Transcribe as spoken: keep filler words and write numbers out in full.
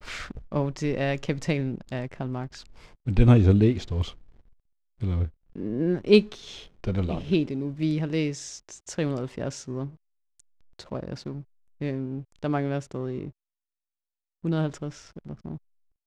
Og det er Kapitalen af Karl Marx. Men den har I så læst også? Eller hvad? N- ikke helt endnu. Vi har læst tre hundrede og halvfjerds sider, tror jeg så. Øhm, der mangler stadig et hundrede og halvtreds eller sådan noget.